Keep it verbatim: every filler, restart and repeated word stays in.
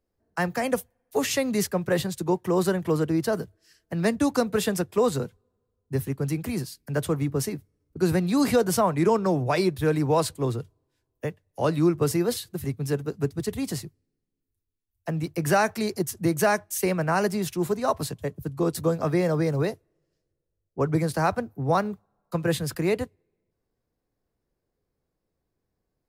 I'm kind of pushing these compressions to go closer and closer to each other. And when two compressions are closer, their frequency increases. And that's what we perceive. Because when you hear the sound, you don't know why it really was closer. Right? All you will perceive is the frequency with which it reaches you. And the exactly, it's the exact same analogy is true for the opposite. Right? If it goes going away and away and away, what begins to happen? One compression is created.